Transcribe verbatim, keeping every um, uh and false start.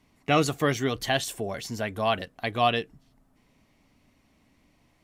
That was the first real test for it since I got it. I got it